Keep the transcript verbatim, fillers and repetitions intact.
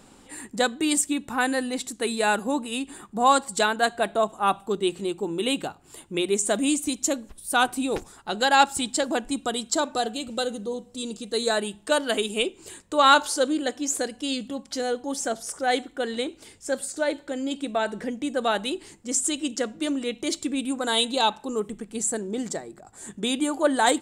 जब भी इसकी फाइनल लिस्ट तैयार होगी बहुत ज़्यादा कट ऑफ आपको देखने को मिलेगा। मेरे सभी शिक्षक साथियों, अगर आप शिक्षक भर्ती परीक्षा वर्ग एक वर्ग दो तीन की तैयारी कर रहे हैं तो आप सभी लकी सर के यूट्यूब चैनल को सब्सक्राइब कर लें। सब्सक्राइब करने के बाद घंटी दबा दें, जिससे कि जब भी हम लेटेस्ट वीडियो बनाएंगे आपको नोटिफिकेशन मिल जाएगा। वीडियो को लाइक